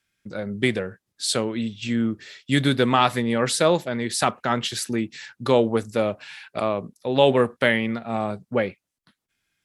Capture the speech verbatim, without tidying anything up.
and bitter. So you you do the math in yourself, and you subconsciously go with the uh, lower pain uh, way.